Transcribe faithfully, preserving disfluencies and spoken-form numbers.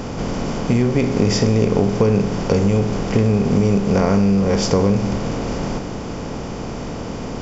Yurick recently opened A New Plain Naan Restaurant